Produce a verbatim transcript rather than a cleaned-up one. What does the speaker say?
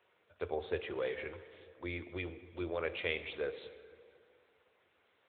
simple situation. We we we want to change this.